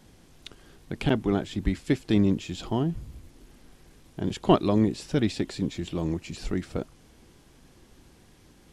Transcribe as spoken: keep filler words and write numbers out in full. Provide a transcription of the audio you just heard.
The cab will actually be fifteen inches high, and it's quite long. It's thirty-six inches long, which is three foot.